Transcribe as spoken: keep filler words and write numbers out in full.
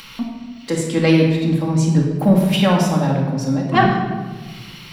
Parce que là, il y a toute une forme aussi de confiance envers le consommateur.